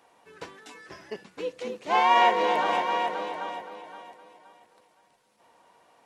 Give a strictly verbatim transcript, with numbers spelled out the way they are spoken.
We can carry on.